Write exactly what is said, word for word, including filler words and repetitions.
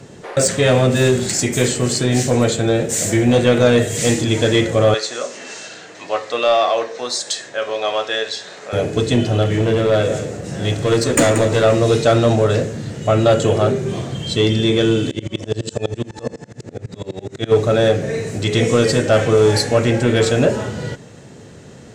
আজকে আমাদের সিক্রেট সোর্সের ইনফরমেশনে বিভিন্ন জায়গায় এন্টিলিকা রেড করা হয়েছিল। বটতলা আউটপোস্ট এবং আমাদের পশ্চিম থানা বিভিন্ন জায়গায় রেড করেছে। তার মধ্যে রামনগর চার নম্বরে পান্না চৌহান, সেই ইলিগেল এই বিজনেসের সঙ্গে যুক্ত, তো ওকে ওখানে ডিটেন করেছে। তারপরে স্পট ইন্টারোগেশনে